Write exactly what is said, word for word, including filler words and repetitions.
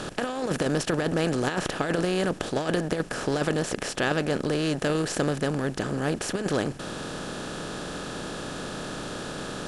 At all of them, Mister Redmayne laughed heartily and applauded their cleverness extravagantly, though some of them were downright swindling.